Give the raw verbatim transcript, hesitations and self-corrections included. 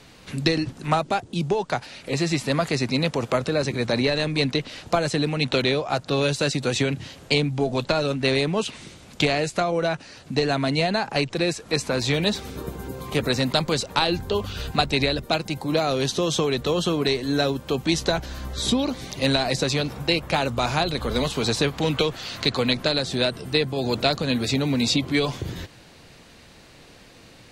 del mapa Iboca, ese sistema que se tiene por parte de la Secretaría de Ambiente para hacerle monitoreo a toda esta situación en Bogotá, donde vemos que a esta hora de la mañana hay tres estaciones que presentan pues alto material particulado, esto sobre todo sobre la autopista sur en la estación de Carvajal. Recordemos pues este punto que conecta la ciudad de Bogotá con el vecino municipio